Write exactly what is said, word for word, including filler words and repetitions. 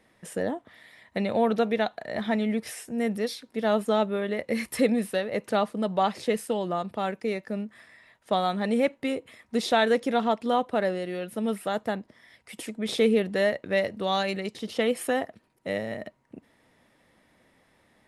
Mesela. Hani orada bira eee, hani lüks nedir? Biraz daha böyle temiz ev, etrafında bahçesi olan, parka yakın falan. Hani hep bir dışarıdaki rahatlığa para veriyoruz ama zaten küçük bir şehirde ve doğayla iç içeyse eee,